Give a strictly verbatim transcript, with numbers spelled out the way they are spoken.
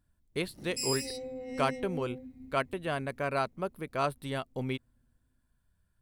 ਇਸ ਦੇ ਉਲਟ, ਘੱਟ ਮੁੱਲ, ਘੱਟ ਜਾਂ ਨਕਾਰਾਤਮਕ ਵਿਕਾਸ ਦੀਆਂ ਉਮੀਦਾਂ